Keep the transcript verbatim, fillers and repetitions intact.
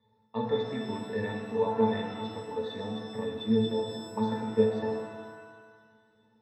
Altres títols eren probablement especulacions religioses massa complexes.